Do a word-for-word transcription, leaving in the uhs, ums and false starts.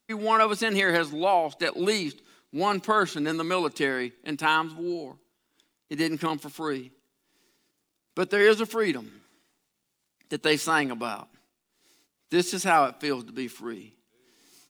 Every one of us in here has lost at least one person in the military in times of war. It didn't come for free. But there is a freedom that they sang about. This is how it feels to be free.